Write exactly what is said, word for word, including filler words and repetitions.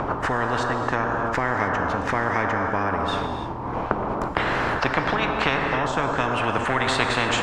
for listening to fire hydrants and fire hydrant bodies. The complete kit also comes with a forty-six inch